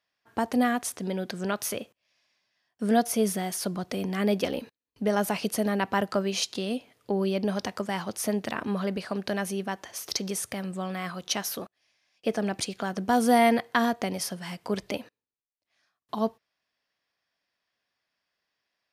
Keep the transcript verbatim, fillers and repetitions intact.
patnáct minut v noci. V noci ze soboty na neděli. Byla zachycena na parkovišti u jednoho takového centra, mohli bychom to nazývat střediskem volného času. Je tam například bazén a tenisové kurty. O